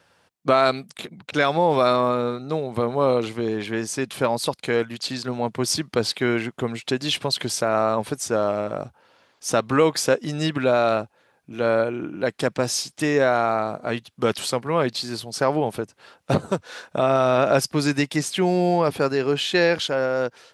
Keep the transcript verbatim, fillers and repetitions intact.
Bah, mmh, c clairement, ben, non, enfin, moi, je vais je vais essayer de faire en sorte qu'elle l'utilise le moins possible parce que je comme je t'ai dit, je pense que ça en fait, ça ça bloque, ça inhibe la la la capacité à à ut bah, tout simplement à utiliser son cerveau, en fait. À à se poser des questions, à faire des recherches, à